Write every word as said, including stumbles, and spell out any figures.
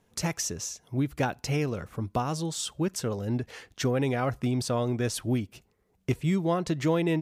Texas, we've got Taylor from Basel, Switzerland, joining our theme song this week. If you want to join in